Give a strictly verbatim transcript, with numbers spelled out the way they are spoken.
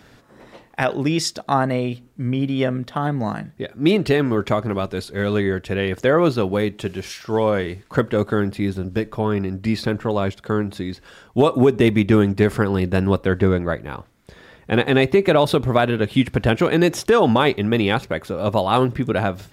at least on a medium timeline. Yeah, me and Tim were talking about this earlier today. If there was a way to destroy cryptocurrencies and Bitcoin and decentralized currencies, what would they be doing differently than what they're doing right now? And and I think it also provided a huge potential, and it still might in many aspects, of, of allowing people to have